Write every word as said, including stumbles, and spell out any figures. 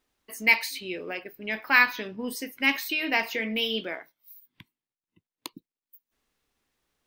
that's next to you. Like if in your classroom, who sits next to you? That's your neighbor.